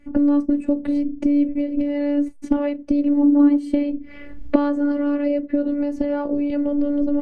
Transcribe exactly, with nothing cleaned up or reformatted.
Ben aslında çok ciddi bilgilere sahip değilim ama şey bazen ara ara yapıyordum mesela uyuyamadığım zaman